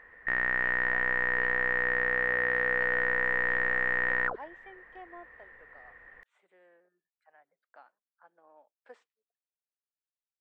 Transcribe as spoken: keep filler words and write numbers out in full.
配線系もあったりとかするじゃないですか。あの、プス